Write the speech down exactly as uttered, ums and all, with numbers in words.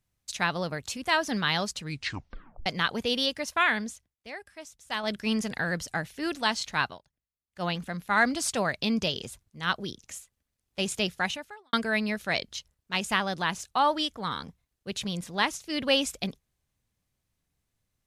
Travel over two thousand miles to reach you. But not with eighty acres Farms. Their crisp salad greens and herbs are food less traveled, going from farm to store in days, not weeks. They stay fresher for longer in your fridge. My salad lasts all week long, which means less food waste and